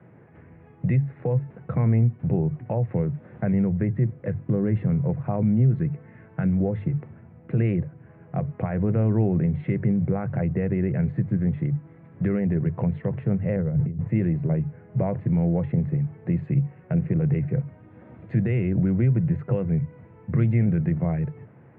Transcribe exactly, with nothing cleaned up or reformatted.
This forthcoming book offers an innovative exploration of how music and worship played a pivotal role in shaping Black identity and citizenship during the Reconstruction era in cities like Baltimore, Washington, D C, and Philadelphia. Today, we will be discussing Bridging the Divide,